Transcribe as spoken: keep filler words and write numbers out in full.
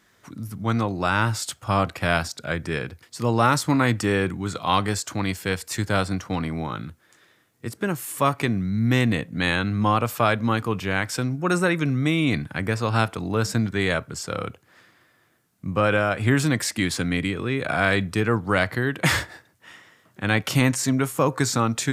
when the last podcast I did. So the last one I did was August twenty-fifth, twenty twenty-one. It's been a fucking minute, man. Modified Michael Jackson. What does that even mean? I guess I'll have to listen to the episode. But uh, here's an excuse immediately. I did a record, and I can't seem to focus on two